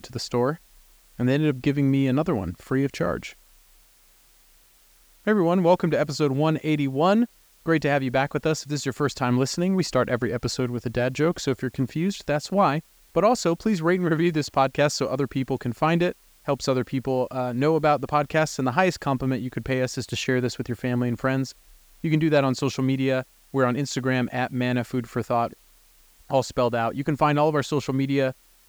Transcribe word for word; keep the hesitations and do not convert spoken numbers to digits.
to the store, and they ended up giving me another one free of charge. Hey everyone, welcome to episode one eighty-one. Great to have you back with us. If this is your first time listening, we start every episode with a dad joke, so if you're confused, that's why. But also, please rate and review this podcast so other people can find it. Helps other people uh, know about the podcast, and the highest compliment you could pay us is to share this with your family and friends. You can do that on social media. We're on Instagram at Manna Food for Thought, all spelled out. You can find all of our social media